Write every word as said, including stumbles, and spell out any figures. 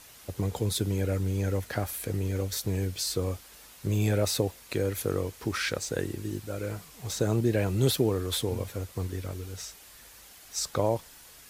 Att man konsumerar mer av kaffe, mer av snus och mera socker för att pusha sig vidare. Och sen blir det ännu svårare att sova för att man blir alldeles skakig